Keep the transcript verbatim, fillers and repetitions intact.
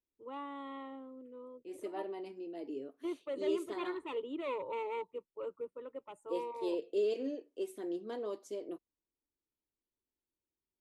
Wow, no. Ese ¿cómo? barman es mi marido. Después de ahí esa, empezaron a salir o, o, o ¿qué, qué fue lo que pasó? Es que él esa misma noche nos